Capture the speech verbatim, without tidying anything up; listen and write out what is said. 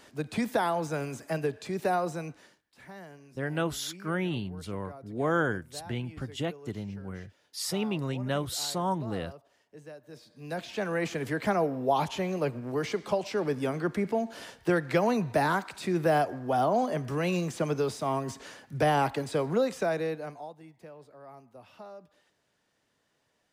The two thousands and the two thousand tens. There are no screens or words being projected anywhere, seemingly no song lift. Is that this next generation, if you're kind of watching like worship culture with younger people, they're going back to that well and bringing some of those songs back. And so really excited. Um, all the details are on the hub.